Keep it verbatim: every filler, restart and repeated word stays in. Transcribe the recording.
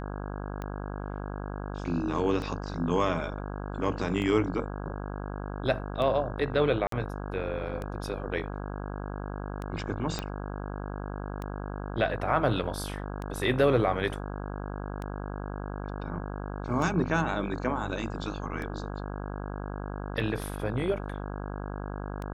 اللي هو ده اتحط اللي هو اللي هو بتاع نيويورك ده. لأ آه، آه، إيه الدولة اللي عملت تمثال الحرية؟ مش كانت مصر؟ لأ اتعمل لمصر، بس إيه الدولة اللي عملته؟ تمام. فهو إحنا بنتكلم بنتكلم على أي تمثال حرية بالضبط؟ اللي في نيويورك.